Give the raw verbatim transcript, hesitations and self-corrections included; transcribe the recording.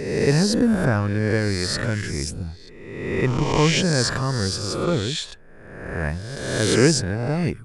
It has been found in various countries that, in proportion as commerce has flourished, rank has risen in value.